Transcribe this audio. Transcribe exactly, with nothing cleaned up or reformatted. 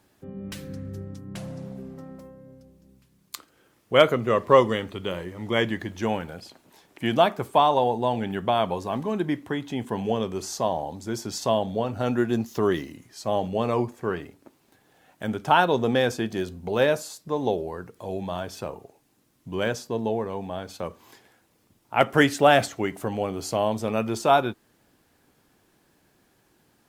Welcome to our program today. I'm glad you could join us. If you'd like to follow along in your Bibles, I'm going to be preaching from one of the Psalms. This is Psalm one hundred three, Psalm one oh three. And the title of the message is, Bless the Lord, O my soul. Bless the Lord, O my soul. I preached last week from one of the Psalms, and I decided